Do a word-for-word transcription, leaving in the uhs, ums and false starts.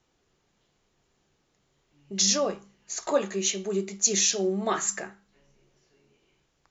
джой сколько еще будет идти шоу маска